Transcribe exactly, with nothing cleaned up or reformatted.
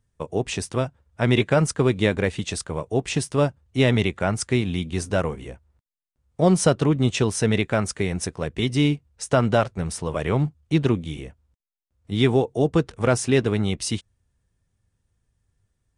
общества, Американского географического общества и Американской лиги здоровья. Он сотрудничал с Американской энциклопедией, Стандартным словарем и другие. Его опыт в расследовании психических